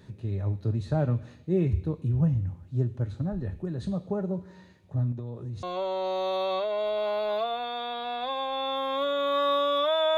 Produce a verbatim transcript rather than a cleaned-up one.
que autorizaron esto, y bueno, y el personal de la escuela. Yo me acuerdo cuando...